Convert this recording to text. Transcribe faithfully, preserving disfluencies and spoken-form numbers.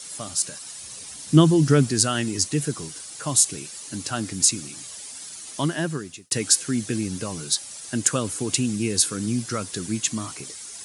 faster. Novel drug design is difficult, costly, and time-consuming. On average, it takes three billion dollars and twelve to fourteen years for a new drug to reach market.